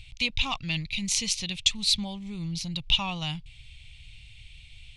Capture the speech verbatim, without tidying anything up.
The apartment consisted of two small rooms and a parlour.